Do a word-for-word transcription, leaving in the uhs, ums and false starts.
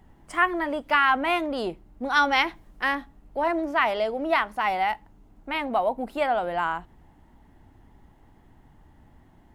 ช่างนาฬิกาแม่งดิมึงเอาไหมอ่ะกูให้มึงใส่เลยกูไม่อยากใส่แล้วแม่งบอกว่ากูเครียดตลอดเวลา